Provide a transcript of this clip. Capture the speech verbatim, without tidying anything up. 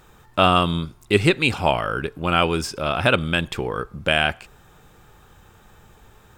um, it hit me hard when I was, uh, I had a mentor back